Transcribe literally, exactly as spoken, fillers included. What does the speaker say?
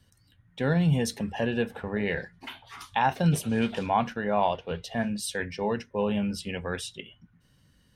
During his competitive career, Athans moved to Montreal to attend Sir George Williams University.